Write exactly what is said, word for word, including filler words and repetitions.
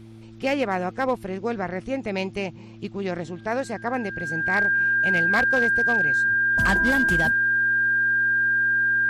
que ha llevado a cabo Fresh Huelva recientemente y cuyos resultados se acaban de presentar en el marco de este congreso. Atlántida.